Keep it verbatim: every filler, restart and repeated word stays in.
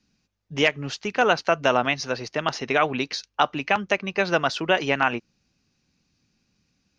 Diagnostica l'estat d'elements de sistemes hidràulics aplicant tècniques de mesura i anàlisi.